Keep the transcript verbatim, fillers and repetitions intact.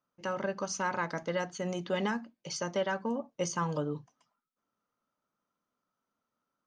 Betaurreko zaharrak ateratzen dituenak, esaterako, esango du.